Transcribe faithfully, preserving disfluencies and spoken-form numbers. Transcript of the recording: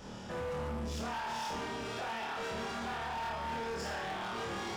Slash, bam, bam, bam.